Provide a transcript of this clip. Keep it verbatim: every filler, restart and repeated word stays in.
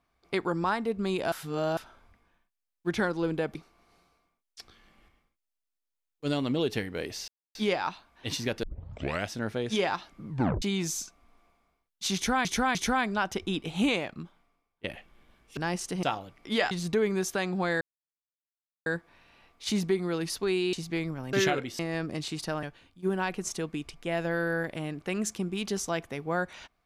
It reminded me of uh, Return of the Living Dead. When they're on the military base. Yeah. And she's got the glass in her face. Yeah. She's she's trying trying trying not to eat him. Yeah. Nice to him. Solid. Yeah. She's doing this thing where she's being really sweet. She's being really she's trying to be him, and she's telling him, "You and I could still be together, and things can be just like they were."